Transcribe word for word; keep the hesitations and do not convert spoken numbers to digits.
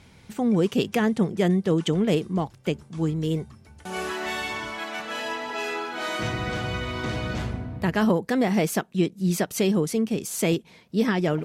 峰會期間同印度總理莫迪會面。大家好，今日係十月二十四號星期四，以下由